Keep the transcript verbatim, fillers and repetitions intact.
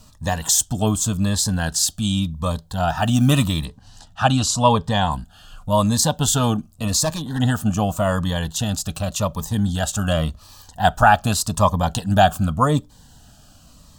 that explosiveness and that speed, but uh, how do you mitigate it? How do you slow it down? Well, in this episode, in a second, you're going to hear from Joel Farabee. I had a chance to catch up with him yesterday at practice to talk about getting back from the break.